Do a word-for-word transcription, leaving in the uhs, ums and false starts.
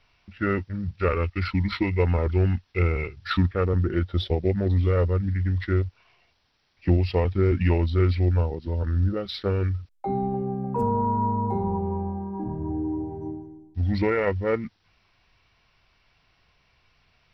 که این جرقه شروع شد و مردم شروع کردن به اعتصابات. ما روز اول می‌دیدیم که که ساعت یازده ظهر مغازه همه می‌بستن. روزهای اول